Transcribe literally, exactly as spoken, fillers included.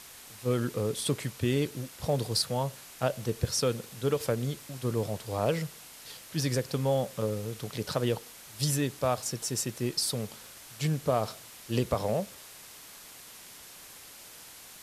veulent euh, s'occuper ou prendre soin à des personnes de leur famille ou de leur entourage. Plus exactement, euh, donc les travailleurs visés par cette C C T sont d'une part les parents,